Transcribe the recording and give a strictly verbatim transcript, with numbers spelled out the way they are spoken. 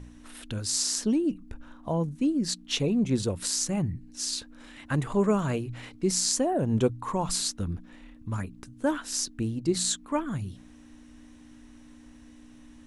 After sleep are these changes of sense, and Horai, discerned across them, might thus be described.